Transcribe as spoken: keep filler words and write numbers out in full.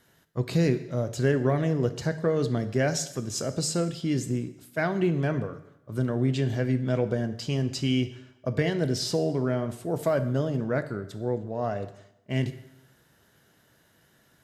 Okay, uh, today Ronnie Letekro is my guest for this episode. He is the founding member of the Norwegian heavy metal band T N T, a band that has sold around four or five million records worldwide. And